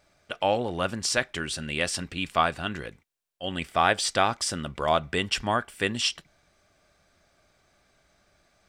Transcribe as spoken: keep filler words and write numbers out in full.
all eleven sectors in the S and P five hundred. Only five stocks in the broad benchmark finished